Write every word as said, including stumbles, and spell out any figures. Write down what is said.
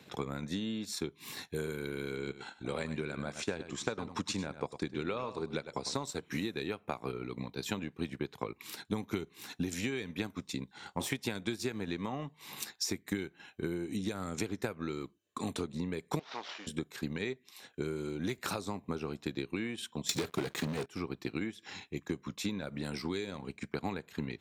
quatre-vingt-dix, euh, le règne de la mafia et tout cela. Donc Poutine a apporté de l'ordre et de la croissance, appuyée d'ailleurs par euh, l'augmentation du prix du pétrole. Donc euh, les vieux aiment bien Poutine. Ensuite, il y a un deuxième élément, c'est que euh, il y a un véritable entre guillemets, consensus de Crimée, euh, l'écrasante majorité des Russes considère que la Crimée a toujours été russe et que Poutine a bien joué en récupérant la Crimée.